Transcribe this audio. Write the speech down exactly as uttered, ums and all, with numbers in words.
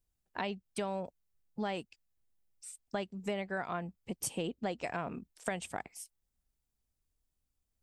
I don't like like vinegar on potato, like um French fries.